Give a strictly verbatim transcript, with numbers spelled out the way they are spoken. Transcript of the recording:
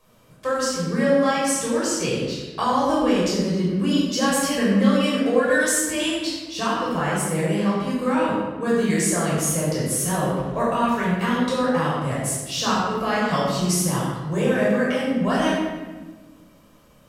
First real-life store stage, all the way to the did we just hit a million orders stage? Shopify's there to help you grow. Whether you're selling scented soap or offering outdoor outfits, Shopify helps you sell wherever and whatever.